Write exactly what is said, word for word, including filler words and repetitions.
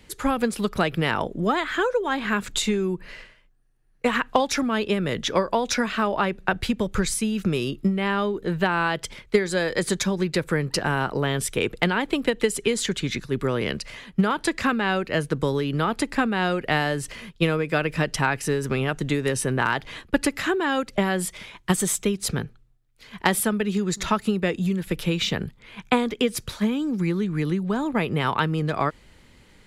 What's province look like now? What? How do I have to alter my image or alter how I uh, people perceive me now that there's a it's a totally different uh, landscape? And I think that this is strategically brilliant. Not to come out as the bully, not to come out as, you know, we got to cut taxes, we have to do this and that, but to come out as as a statesman, as somebody who was talking about unification. And it's playing really, really well right now. I mean, there are